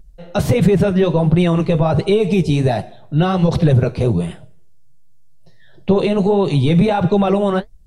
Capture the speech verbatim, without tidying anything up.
अस्सी फीसद जो कंपनियां उनके पास एक ही चीज है, नाम मुख्तलिफ रखे हुए हैं। तो इनको ये भी आपको मालूम होना